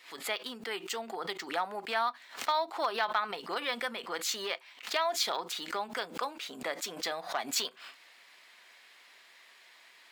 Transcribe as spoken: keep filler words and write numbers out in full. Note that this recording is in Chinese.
在应对中国的主要目标，包括要帮美国人跟美国企业要求提供更公平的竞争环境。